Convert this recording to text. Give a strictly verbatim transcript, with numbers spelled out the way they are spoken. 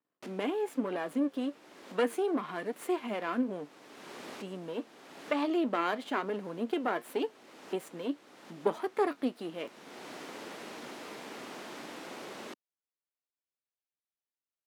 میں اس ملازم کی وسیع مہارت سے حیران ہوں۔ ٹیم میں پہلی بار شامل ہونے کے بعد سے اس نے بہت ترقی کی ہے۔